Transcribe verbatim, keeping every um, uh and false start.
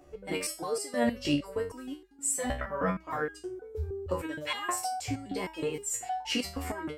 An explosive energy quickly set her apart. Over the past two decades, she's performed